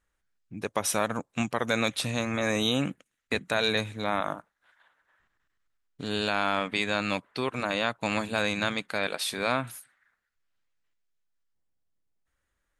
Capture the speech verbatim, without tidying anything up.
de pasar un par de noches en Medellín. ¿Qué tal es la, la vida nocturna allá? ¿Cómo es la dinámica de la ciudad?